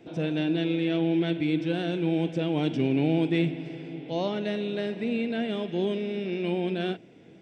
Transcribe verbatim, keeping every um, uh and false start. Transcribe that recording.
لنا اليوم بجالوت وجنوده قال الذين يظنون